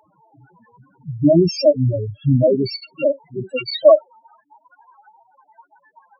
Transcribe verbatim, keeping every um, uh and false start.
Then suddenly he noticed that with his foot.